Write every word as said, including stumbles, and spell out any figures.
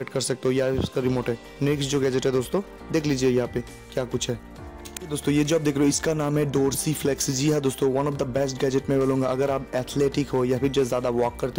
कर सकते हो, या इसका रिमोट है। नेक्स्ट जो गैजेट है दोस्तों देख लीजिए यहाँ पे क्या कुछ है दोस्तों। ये जो आप देख रहे हो इसका नाम है डोर्सी फ्लेक्स। जी हाँ दोस्तों, one of the best gadget मैं बोलूँगा अगर आप एथलेटिक हो या फिर जो ज़्यादा वॉक करते